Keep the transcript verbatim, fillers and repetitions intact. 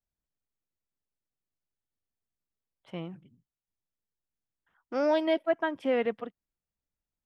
Sí. Uy, no fue tan chévere porque